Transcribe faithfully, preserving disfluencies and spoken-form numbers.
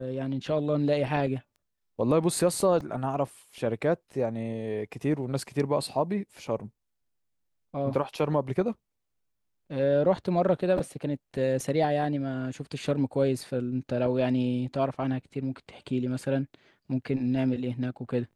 يعني ان شاء الله نلاقي حاجة. والله بص يا اسطى، انا اعرف شركات يعني كتير وناس كتير بقى اصحابي في شرم. انت اه. رحت شرم قبل كده؟ آه، رحت مرة كده بس كانت آه، سريعة، يعني ما شفت الشرم كويس، فانت لو يعني تعرف عنها كتير ممكن تحكي لي مثلا، ممكن نعمل ايه هناك وكده.